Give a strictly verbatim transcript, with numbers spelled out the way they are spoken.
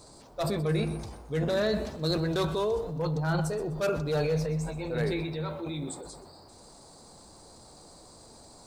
काफी बड़ी विंडो है, मगर विंडो को बहुत ध्यान से ऊपर दिया गया सही ताकि नीचे की जगह पूरी यूज कर सके।